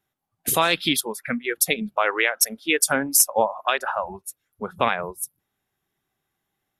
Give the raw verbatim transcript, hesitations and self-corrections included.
Thioketals can be obtained by reacting ketones or aldehydes with thiols.